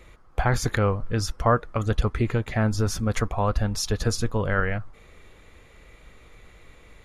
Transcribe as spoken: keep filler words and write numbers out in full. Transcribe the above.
Paxico is part of the Topeka, Kansas Metropolitan Statistical Area.